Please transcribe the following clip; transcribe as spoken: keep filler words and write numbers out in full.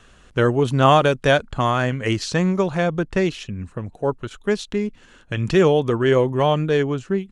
There was not at that time a single habitation from Corpus Christi until the Rio Grande was reached.